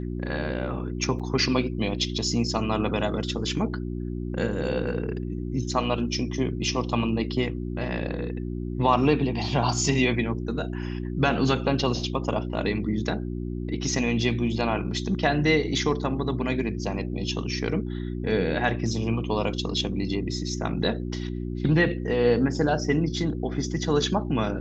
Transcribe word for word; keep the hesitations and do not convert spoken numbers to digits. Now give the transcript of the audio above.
Ee, çok hoşuma gitmiyor açıkçası insanlarla beraber çalışmak. Ee, insanların çünkü iş ortamındaki e, varlığı bile beni rahatsız ediyor bir noktada. Ben uzaktan çalışma taraftarıyım bu yüzden. İki sene önce bu yüzden ayrılmıştım. Kendi iş ortamımı da buna göre dizayn etmeye çalışıyorum. Ee, herkesin remote olarak çalışabileceği bir sistemde. Şimdi e, mesela senin için ofiste çalışmak mı